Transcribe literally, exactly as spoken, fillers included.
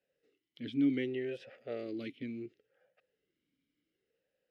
There's no menus uh, like in